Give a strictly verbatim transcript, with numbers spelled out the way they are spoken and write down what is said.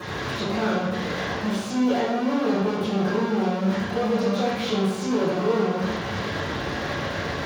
To come, I see a new waking gleam over the Egyptian sea of gloom.